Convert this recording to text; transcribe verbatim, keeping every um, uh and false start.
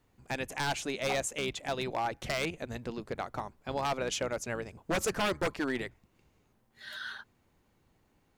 And it's Ashley, A S H L E Y K, and then DeLuca dot com. And we'll have it in the show notes and everything. What's the current book you're reading?